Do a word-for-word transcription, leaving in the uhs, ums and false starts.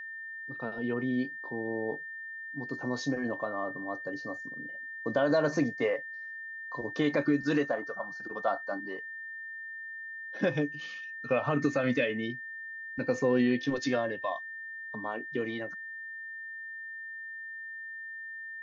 なんかより、こう、もっと楽しめるのかなともあったりしますもんね。こうだらだらすぎて、こう、計画ずれたりとかもすることあったんで、だから、ハルトさんみたいに、なんかそういう気持ちがあれば、まあ、よりなんか